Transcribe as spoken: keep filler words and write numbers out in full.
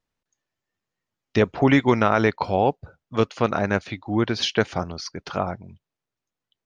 Der polygonale Korb wird von einer Figur des Stephanus getragen.